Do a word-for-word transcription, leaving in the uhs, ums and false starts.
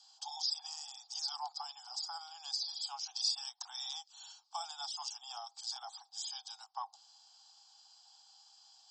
Pour les dix heures en temps universel, une institution judiciaire créée par les Nations Unies a accusé l'Afrique du Sud de ne pas